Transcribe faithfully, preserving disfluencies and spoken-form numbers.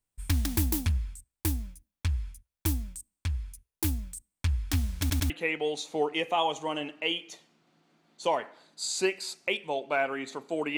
Cables for if I was running eight, sorry, six eight volt batteries for forty